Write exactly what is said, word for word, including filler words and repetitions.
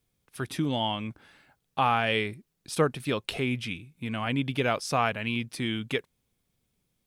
for too long, I start to feel cagey. You know, I need to get outside. I need to get